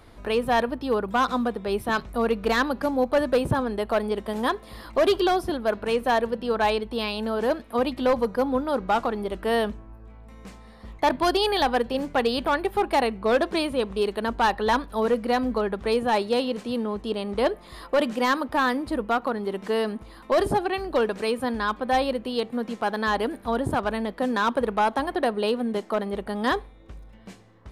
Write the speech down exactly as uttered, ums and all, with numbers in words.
Price அறுபத்தி ஒரு ரூபாய் ஐம்பது பைசா. ஒரு கிராமுக்கு முப்பது பைசா வந்து குறைஞ்சிருக்குங்க. ஒரு கிலோ சில்வர் பிரைஸ் அறுபத்தி ஓராயிரத்தி ஐநூறு, ஒரு கிலோவுக்கு முந்நூறு ரூபாய் குறைஞ்சிருக்கு. தற்போதைய நிலவரத்தின்படி twenty four carat gold price எப்படி இருக்குன்னு பார்க்கலாம். ஒரு கிராம் கோல்டு பிரைஸ் ஐயாயிரத்தி நூற்றி ரெண்டு, ஒரு கிராமுக்கு அஞ்சு ரூபாய் குறைஞ்சிருக்கு. ஒரு சவரன் கோல்டு பிரைஸ் நாற்பதாயிரத்தி எட்நூத்தி பதினாறு, ஒரு சவரனுக்கு நாற்பது ரூபாய். தங்கத்தோட விலை வந்து குறைஞ்சிருக்குங்க.